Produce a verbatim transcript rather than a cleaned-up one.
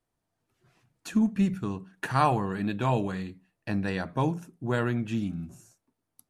Two people cower in a doorway and they are both wearing jeans.